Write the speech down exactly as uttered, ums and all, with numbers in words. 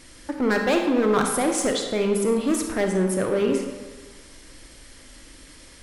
My bacon will not say such things, in his presence at least.